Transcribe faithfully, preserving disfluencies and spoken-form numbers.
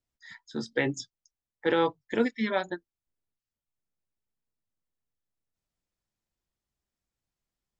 suspenso. Pero creo que tiene bastante.